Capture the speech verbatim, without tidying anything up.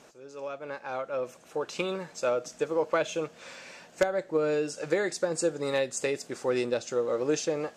So this is eleven out of fourteen, so it's a difficult question. Fabric was very expensive in the United States before the Industrial Revolution.